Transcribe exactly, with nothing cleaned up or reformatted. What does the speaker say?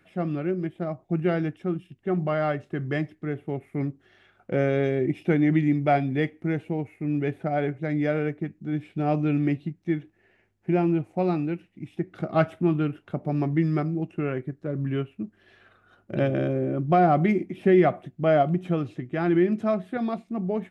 akşamları mesela hocayla çalışırken bayağı işte bench press olsun, e, işte ne bileyim ben leg press olsun vesaire filan, yer hareketleri, şınavdır, mekiktir filandır falandır, işte ka- açmadır, kapama bilmem ne, o tür hareketler biliyorsun. Hı hı. E, bayağı bir şey yaptık, bayağı bir çalıştık. Yani benim tavsiyem aslında boş